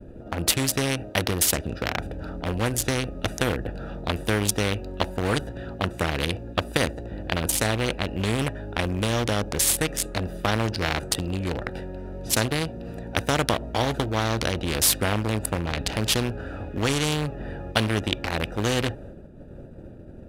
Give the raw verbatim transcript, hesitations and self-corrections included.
On Tuesday, I did a second draft. On Wednesday, a third. On Thursday, a fourth. On Friday, a fifth. And on Saturday at noon, I mailed out the sixth and final draft to New York. Sunday, I thought about all the wild ideas scrambling for my attention, waiting under the attic lid,